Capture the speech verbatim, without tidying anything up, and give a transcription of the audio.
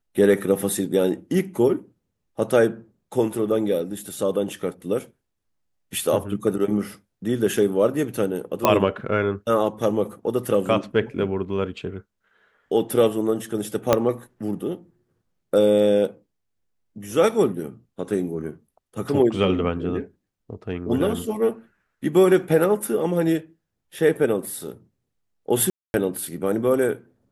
Gerek Rafa Silva, yani ilk gol Hatay kontradan geldi. İşte sağdan çıkarttılar. İşte Hı hı. Abdülkadir Ömür değil de şey var diye bir tane adı neydi? Parmak aynen. Ha, Parmak. O da Trabzon. Cutback'le vurdular içeri. O Trabzon'dan çıkan işte Parmak vurdu. Ee, Güzel goldü Hatay'ın golü. Takım Çok oyunundan güzeldi bence de. golü. Hatay'ın golü Ondan yani. sonra bir böyle penaltı ama hani şey penaltısı. O penaltısı gibi. Hani böyle